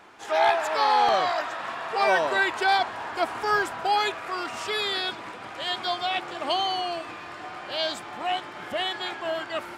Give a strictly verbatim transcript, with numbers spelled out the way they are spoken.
And scores! What oh. a great job! The first point for Sheehan, and they'll knock it home as Brent Vandenberg